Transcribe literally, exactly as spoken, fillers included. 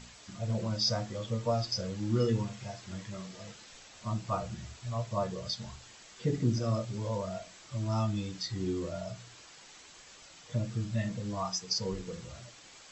I don't want to sack the Elspeth Blast because I really want to cast my turn like on five mana, and I'll probably go a Swamp. Kithkin Zealot will uh, allow me to uh, kind of prevent the loss that Soul Reaper will have.